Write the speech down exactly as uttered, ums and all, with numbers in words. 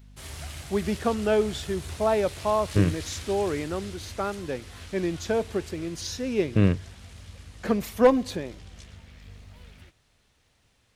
We become those who play a part mm. in this story, in understanding, in interpreting, in seeing, mm. confronting